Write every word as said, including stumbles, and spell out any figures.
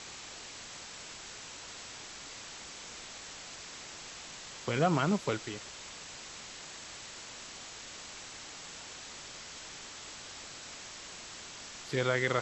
¿Fue la mano o fue el pie? Cierra guerra